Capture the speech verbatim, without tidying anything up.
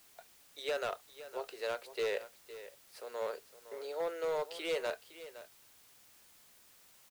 嫌なわけじゃなくて、その日本の綺麗な